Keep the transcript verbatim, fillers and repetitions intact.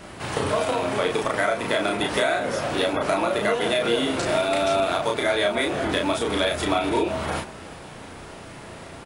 Itu perkara tiga enam tiga, yang pertama T K P-nya di uh, Apotek Al Yamin, dan masuk wilayah Cimanggung.